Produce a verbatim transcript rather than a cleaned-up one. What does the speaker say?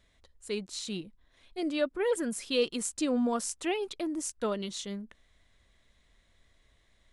said she, "and your presence here is still more strange and astonishing."